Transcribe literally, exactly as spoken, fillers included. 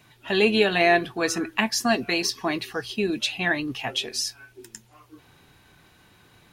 Heligoland was an excellent base point for huge herring catches.